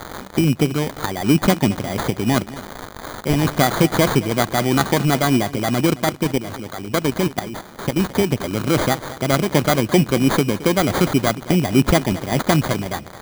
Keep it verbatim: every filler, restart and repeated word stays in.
íntegro a la lucha contra este temor. En esta fecha se lleva a cabo una jornada en la que la mayor parte de las localidades del país se viste de color rosa para recordar el compromiso de toda la sociedad en la lucha contra esta enfermedad.